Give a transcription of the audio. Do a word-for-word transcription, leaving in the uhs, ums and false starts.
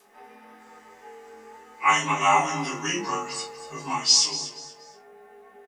I am allowing the rebirth of my soul.